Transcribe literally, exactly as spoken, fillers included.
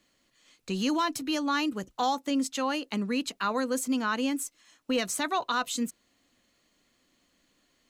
Do you want to be aligned with all things joy and reach our listening audience? We have several options.